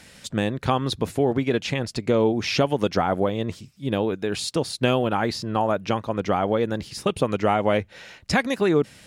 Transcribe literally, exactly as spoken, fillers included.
Man comes before we get a chance to go shovel the driveway, and he, you know, there's still snow and ice and all that junk on the driveway, and then he slips on the driveway. Technically, it would